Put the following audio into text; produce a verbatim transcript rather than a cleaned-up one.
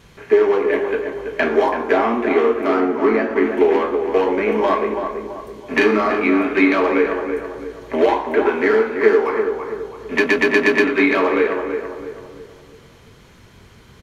Stairway exit and walk down to your assigned re-entry floor or main lobby. Do not use the elevator. Walk to the nearest stairway. Do, do, do, do, do the elevator.